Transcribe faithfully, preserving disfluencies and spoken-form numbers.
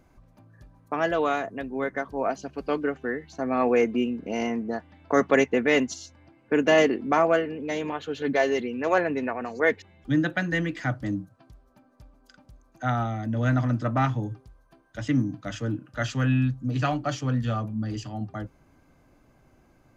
Pangalawa, nag-work ako as a photographer sa mga wedding and uh, corporate events. Pero dahil bawal nga yung mga social gathering, nawalan din ako ng work. When the pandemic happened, uh, nawalan ako ng trabaho kasi casual, casual, may isa akong casual job, may isa akong part